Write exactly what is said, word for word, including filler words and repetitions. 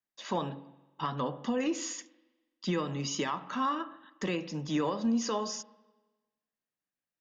Von Panopolis, Dionysiaka, treten Dionysos